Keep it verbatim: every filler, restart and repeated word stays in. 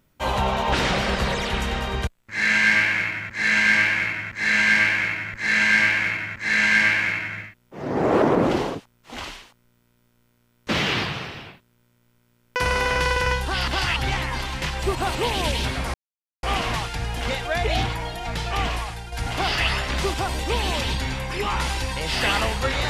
Get ready! It's not over yet!